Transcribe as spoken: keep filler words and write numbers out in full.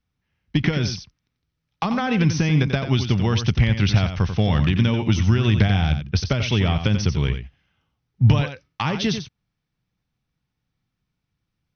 Because I'm not even saying that that was the worst the Panthers have performed, even though it was really bad, especially offensively. But I just